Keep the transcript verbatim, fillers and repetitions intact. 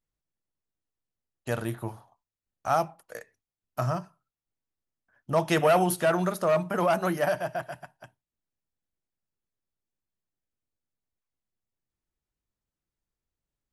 Qué rico. Ah, eh, ajá. No, que voy a buscar un restaurante peruano ya.